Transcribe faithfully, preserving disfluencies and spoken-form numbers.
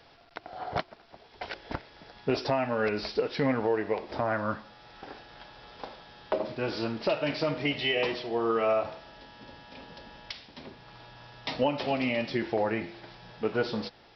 This timer is a two hundred forty volt timer. It doesn't, I think some P G As were uh, one twenty and two forty, but this one's